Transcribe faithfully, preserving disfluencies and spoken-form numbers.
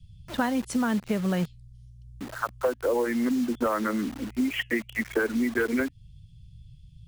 توانیت چمان پێ بڵێ؟ حقیقت ئەوەی من بزانم هیچ شتێکی فەرمی دەرنێت